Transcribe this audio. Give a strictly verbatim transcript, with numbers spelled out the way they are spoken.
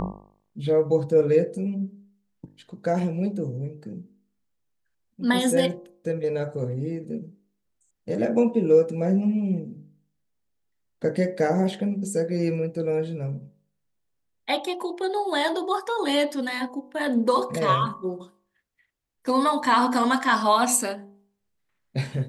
Já o Bortoleto, acho que o carro é muito ruim, cara. Não Mas consegue é, terminar a corrida. Ele é bom piloto, mas não. Qualquer carro acho que não consegue ir muito longe, não. é que a culpa não é do Bortoleto, né? A culpa é do É. carro. Aquilo não é um carro, aquilo é uma carroça.